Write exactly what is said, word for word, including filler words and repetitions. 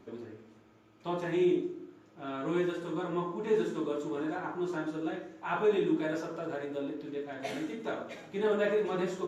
त चाहिँ रोए जस्तो गर म कुटे जस्तो गर्छु भनेर आफ्नो सांसदलाई आफैले लुकाएर सत्ताधारी दलले त्यो देखाएको भने ठिक त, किन भन्दाखेरि मधेसको